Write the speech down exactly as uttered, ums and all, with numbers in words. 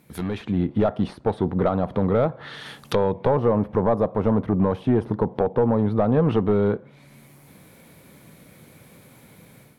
wymyśli jakiś sposób grania w tą grę, to to, że on wprowadza poziomy trudności jest tylko po to, moim zdaniem, żeby